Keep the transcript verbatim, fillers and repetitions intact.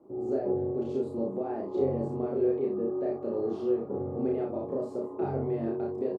Зэк, пущу слова через марлю и детектор лжи. У меня вопросов армия, ответ